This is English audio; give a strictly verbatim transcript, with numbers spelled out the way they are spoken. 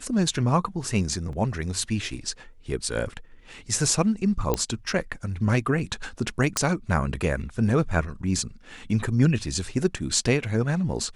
"One of the most remarkable things in the wandering of species," he observed, "is the sudden impulse to trek and migrate that breaks out now and again, for no apparent reason, in communities of hitherto stay-at-home animals.